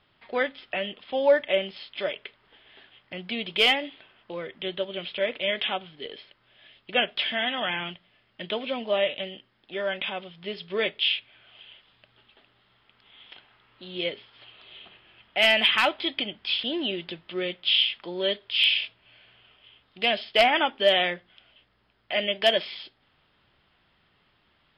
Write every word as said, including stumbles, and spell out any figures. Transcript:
backwards and forward and strike. And do it again, or do a double jump strike, and you're on top of this. You gotta turn around and double jump glide, and you're on top of this bridge. Yes. And how to continue the bridge glitch? You're gonna stand up there, and you gotta